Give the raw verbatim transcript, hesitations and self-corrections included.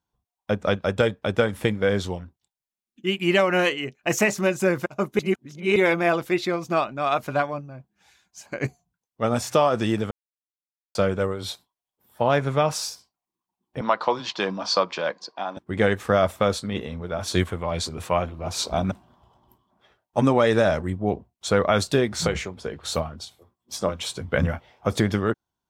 I, I, I don't I don't think there is one. You, you don't want to assessments of, of U M L officials, not not up for that one, no. So when I started the university, so there was five of us in my college doing my subject, and we go for our first meeting with our supervisor, the five of us, and on the way there we walked. So I was doing social and political science. It's not interesting, but anyway, I was doing the